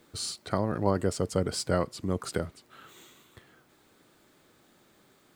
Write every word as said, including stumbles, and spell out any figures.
tolerant. Well, I guess outside of stouts, milk stouts.